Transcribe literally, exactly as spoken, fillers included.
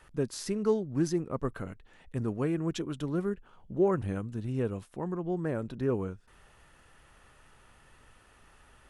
That single whizzing uppercut, and the way in which it was delivered, warned him that he had a formidable man to deal with.